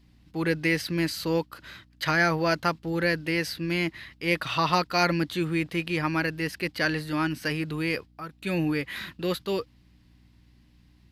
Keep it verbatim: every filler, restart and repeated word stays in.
पूरे देश में शोक छाया हुआ था। पूरे देश में एक हाहाकार मची हुई थी कि हमारे देश के चालीस जवान शहीद हुए और क्यों हुए। दोस्तों